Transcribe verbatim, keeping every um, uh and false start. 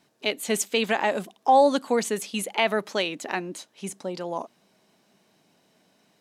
It's his favourite out of all the courses he's ever played, and he's played a lot.